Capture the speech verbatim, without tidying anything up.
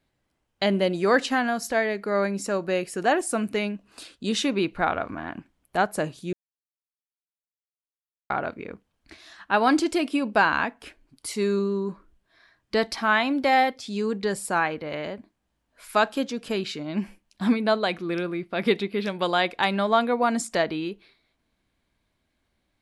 And then your channel started growing so big. So that is something you should be proud of, man. That's a huge proud of you. I want to take you back to the time that you decided, fuck education. I mean, not like literally fuck education, but like, I no longer want to study.